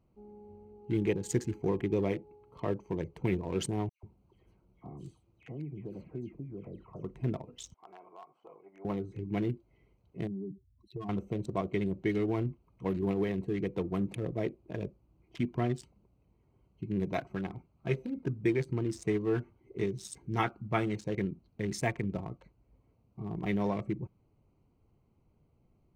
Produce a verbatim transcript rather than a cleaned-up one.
You can get a sixty-four gigabyte card for like twenty dollars now. Um, or you can get a thirty-two gigabyte card for ten dollars on Amazon. So if you want to save money and you're on the fence about getting a bigger one, or you want to wait until you get the one terabyte at a cheap price, you can get that for now. I think the biggest money saver is not buying a second a second dock. Um, I know a lot of people